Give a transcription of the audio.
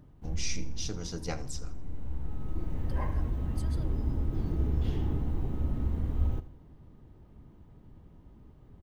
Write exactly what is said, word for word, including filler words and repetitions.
情绪，是不是这样子？对的，就是